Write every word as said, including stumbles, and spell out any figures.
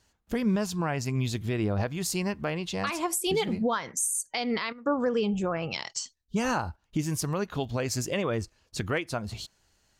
Very mesmerizing music video. Have you seen it by any chance? I have seen it video? once, and I remember really enjoying it. Yeah, he's in some really cool places. Anyways, it's a great song. It's a